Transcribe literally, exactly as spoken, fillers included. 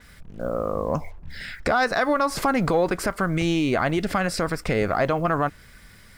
No. Guys, everyone else is finding gold except for me. I need to find a surface cave. I don't want to run